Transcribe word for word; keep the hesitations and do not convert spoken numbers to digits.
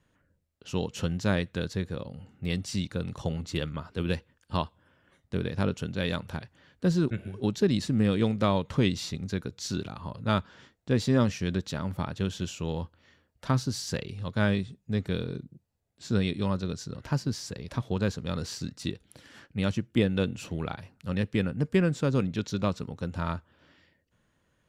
所存在的这种年纪跟空间嘛，对不对？好，对不对？它的存在样态。但是我这里是没有用到退行这个字啦，哈。那在现象学的讲法就是说，他是谁？我刚才那个世人也用到这个词，他是谁？他活在什么样的世界？你要去辨认出来，然后你要辨认，那辨认出来之后，你就知道怎么跟他